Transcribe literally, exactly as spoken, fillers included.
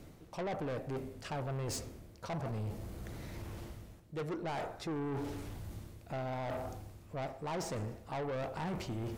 collaborate with Taiwanese company. They would like to uh, license our I P